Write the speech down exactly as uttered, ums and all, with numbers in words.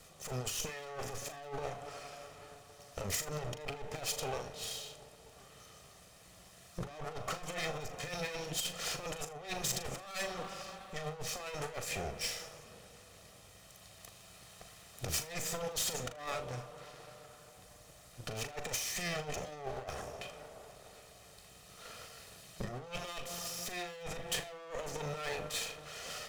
from the snare of the fowler, and from the deadly pestilence. God will cover you with pinions, under the wings divine you will find refuge. The faithfulness of God is like a shield all around. You will not fear the terror of the night,